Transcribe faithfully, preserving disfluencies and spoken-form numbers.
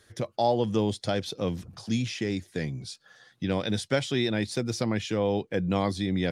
to all of those types of cliche things, you know, and especially, and I said this on my show ad nauseum